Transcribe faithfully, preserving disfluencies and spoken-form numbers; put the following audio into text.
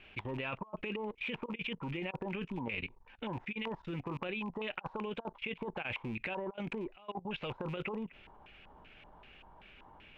de aproapele și solicitudinea pentru tineri. În fine, Sfântul Părinte a salutat cercetașii care la întâi august au sărbătorit